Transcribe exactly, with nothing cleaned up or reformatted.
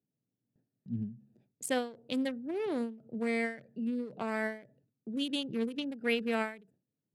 Mhm. So in the room where you are leaving you're leaving the graveyard